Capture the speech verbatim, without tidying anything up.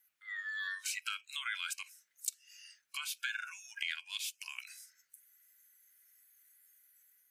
sitä norjalaista Kasper Ruudia vastaan.